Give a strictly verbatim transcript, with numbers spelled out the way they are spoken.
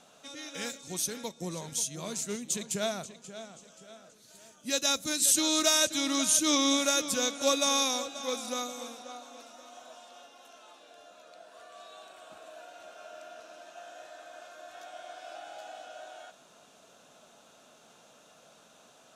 حسین با غلامشی‌هاش ببین چه کرد. یه دفعه صورت رو صورت غلام گذاشت،